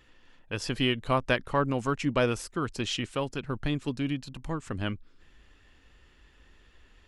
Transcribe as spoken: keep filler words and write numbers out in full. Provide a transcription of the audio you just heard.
as if he had caught that cardinal virtue by the skirts as she felt it her painful duty to depart from him.